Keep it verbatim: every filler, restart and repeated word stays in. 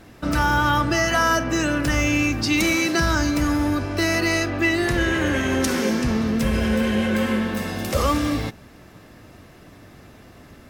ना मेरा दिल नहीं जीना यूं तेरे बिन। तुम